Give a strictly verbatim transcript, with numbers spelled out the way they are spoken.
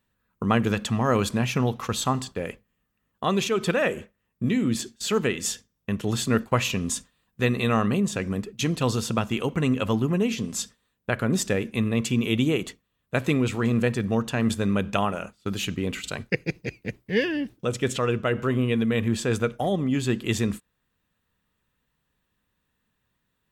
Reminder that tomorrow is National Croissant Day. On the show today, news, surveys, and listener questions. Then in our main segment, Jim tells us about the opening of Illuminations back on this day in nineteen eighty-eight. That thing was reinvented more times than Madonna, so this should be interesting. Let's get started by bringing in the man who says that all music is in...